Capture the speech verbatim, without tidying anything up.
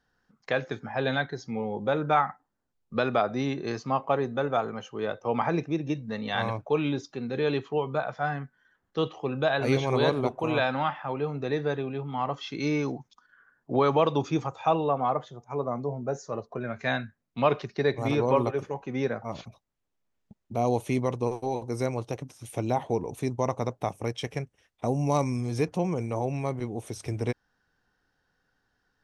كلت في محل هناك اسمه بلبع. بلبع دي اسمها قرية بلبع للمشويات. هو محل كبير جدا يعني، في اه كل اسكندرية ليه فروع بقى، فاهم؟ تدخل بقى ايوه، ما انا المشويات بقول لك بكل اه انواعها، وليهم دليفري وليهم معرفش ايه و... وبرضه في فتح الله، معرفش فتح الله ده عندهم بس ولا في كل مكان. ماركت كده ما انا كبير بقول برضه، ليه لك فروع كبيرة. اه لا، هو في برضه، هو زي ما قلت لك كبده الفلاح، وفي البركه ده بتاع فرايد تشيكن. هم ميزتهم ان هم بيبقوا في اسكندريه.